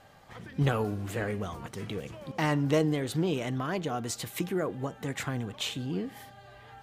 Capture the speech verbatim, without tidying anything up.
know very well what they're doing. And then there's me, and my job is to figure out what they're trying to achieve